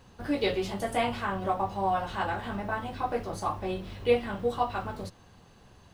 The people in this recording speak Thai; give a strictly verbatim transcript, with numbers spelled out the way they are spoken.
คือเดี๋ยวดิฉันจะแจ้งทางรปภ.แล้วค่ะแล้วก็ทางแม่บ้านให้เข้าไปตรวจสอบไปเรียกทางผู้เข้าพักมาตรวจสอบ